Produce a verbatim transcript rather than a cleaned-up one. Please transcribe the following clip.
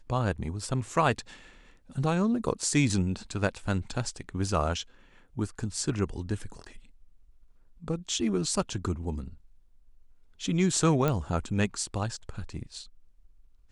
inspired me with some fright, and I only got seasoned to that fantastic visage with considerable difficulty. But she was such a good woman. She knew so well how to make spiced patties.